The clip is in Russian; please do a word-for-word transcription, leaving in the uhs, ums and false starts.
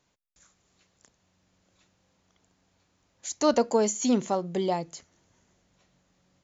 что такое симфол блять